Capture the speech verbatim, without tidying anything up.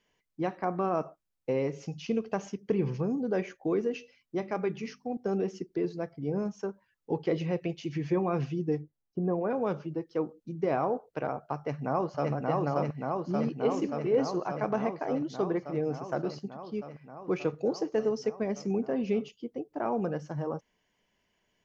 e acaba é, sentindo que está se privando das coisas e acaba descontando esse peso na criança, ou quer de repente viver uma vida que não é uma vida que é o ideal para paternal, sabe? Maternal, maternal, sabe? E esse peso acaba recaindo sobre a criança, sabe? Eu sinto que, poxa, com certeza você conhece muita gente que tem trauma nessa relação.